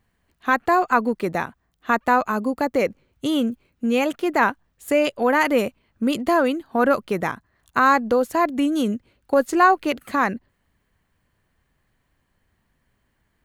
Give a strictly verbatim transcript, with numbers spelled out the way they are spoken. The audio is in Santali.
ᱦᱟᱛᱟᱣ ᱟᱹᱜᱩ ᱠᱮᱫᱟ ᱾ ᱦᱟᱛᱟᱣ ᱟᱹᱜᱩ ᱠᱟᱛᱮᱫ ᱤᱧ ᱧᱮᱞ ᱠᱮᱫᱟ ᱥᱮ ᱚᱲᱟᱜ ᱨᱮ ᱢᱤᱫ ᱫᱷᱟᱣ ᱤᱧ ᱦᱚᱨᱚᱜ ᱠᱮᱫᱟ ᱟᱨ ᱫᱚᱥᱟᱨ ᱫᱤᱱᱤᱧ ᱠᱚᱪᱞᱟᱣ ᱠᱮᱫ ᱠᱷᱟᱱ